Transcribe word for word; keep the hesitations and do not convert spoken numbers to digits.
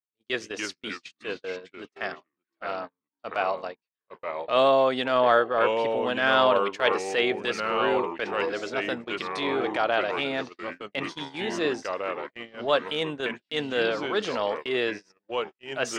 he gives this he gives speech to the, to the town um, about uh, like, about, oh, you know, our, our oh, people went out and we tried to save this group and there was nothing we could do. It got out of hand. And he uses what in the in the original is a